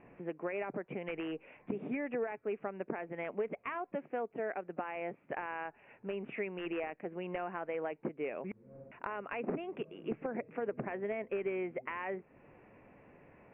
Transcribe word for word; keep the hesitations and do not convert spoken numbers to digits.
This is a great opportunity to hear directly from the president without the filter of the biased uh, mainstream media, because we know how they like to do. Um, I think for for the president, it is as